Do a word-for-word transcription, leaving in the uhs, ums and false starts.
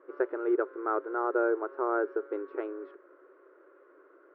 Second lead off to Maldonado, my tyres have been changed